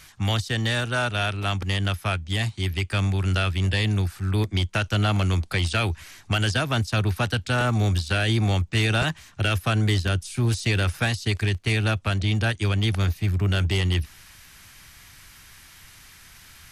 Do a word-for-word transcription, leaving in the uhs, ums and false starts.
Monseigneur Rahalambonena Fabien évêque Morondava indray no filoha mitatana manomboka izao. Manazava ny tsaro fantatra momby izay Mompera raha fanomezatso Séraphin sekretera mpandrindra eo anivon'ny fivoronam-be any